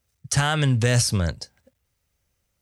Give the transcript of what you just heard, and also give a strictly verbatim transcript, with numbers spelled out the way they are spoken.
time investment